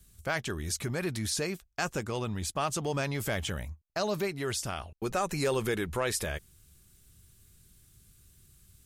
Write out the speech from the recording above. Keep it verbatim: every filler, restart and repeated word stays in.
Factories committed to safe, ethical, and responsible manufacturing. Elevate your style without the elevated price tag.